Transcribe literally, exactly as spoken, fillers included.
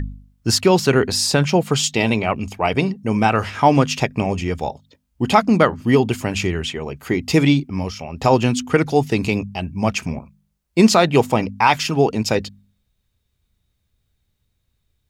The skills that are essential for standing out and thriving, no matter how much technology evolved. We're talking about real differentiators here, like creativity, emotional intelligence, critical thinking, and much more. Inside, you'll find actionable insights